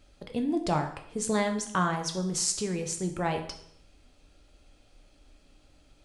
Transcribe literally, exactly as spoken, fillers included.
but in the dark his lamb's eyes were mysteriously bright.